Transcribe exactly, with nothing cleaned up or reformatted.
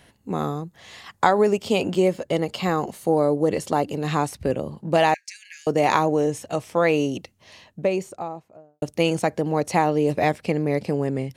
mom. I really can't give an account for what it's like in the hospital, but I do know that I was afraid based off of things like the mortality of African American women.